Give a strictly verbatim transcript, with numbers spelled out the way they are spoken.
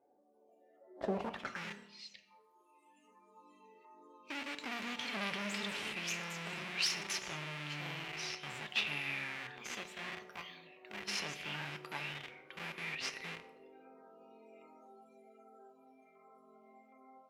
Hold it closed. And let the body go through the first sits bones on the chair. Sit flat on the ground. Sit flat on the ground wherever you're sitting.